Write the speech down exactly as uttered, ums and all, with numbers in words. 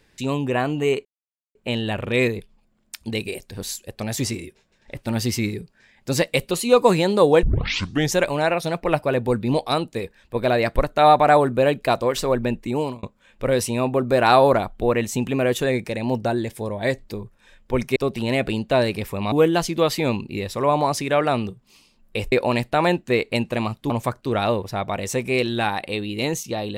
grande en las redes de que esto, es, esto no es suicidio. Esto no es suicidio. Entonces, esto siguió cogiendo vuelta. Una de las razones por las cuales volvimos antes. Porque la diáspora estaba para volver el catorce o el veintiuno. Pero decidimos volver ahora por el simple mero hecho de que queremos darle foro a esto. Porque esto tiene pinta de que fue más dura la situación. Y de eso lo vamos a seguir hablando. Este, honestamente, entre más tú no facturado. O sea, parece que la evidencia y la